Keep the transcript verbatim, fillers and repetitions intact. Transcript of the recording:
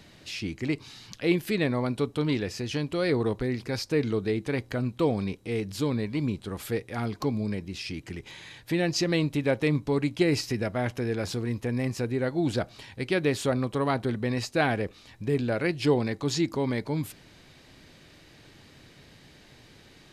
cicli, e infine novantottomilaseicento euro per il castello dei tre cantoni e zone limitrofe al comune di Scicli. Finanziamenti da tempo richiesti da parte della sovrintendenza di Ragusa e che adesso hanno trovato il benestare della regione, così come confermato